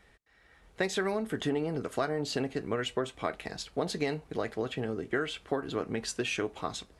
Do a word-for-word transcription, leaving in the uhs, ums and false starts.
Thanks everyone for tuning in to the Flatiron Syndicate Motorsports Podcast. Once again, we'd like to let you know that your support is what makes this show possible.